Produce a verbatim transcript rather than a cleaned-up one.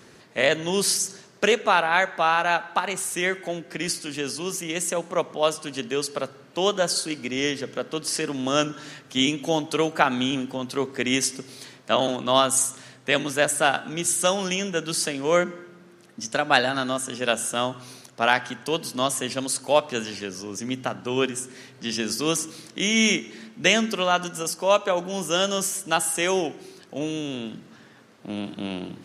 é nos preparar para parecer com Cristo Jesus, e esse é o propósito de Deus para toda a sua igreja, para todo ser humano que encontrou o caminho, encontrou Cristo. Então nós temos essa missão linda do Senhor de trabalhar na nossa geração para que todos nós sejamos cópias de Jesus, imitadores de Jesus. E dentro lá do Desascope, há alguns anos nasceu um, um, um